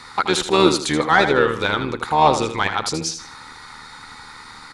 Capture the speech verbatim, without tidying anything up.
not disclose to either of them the cause of my absence.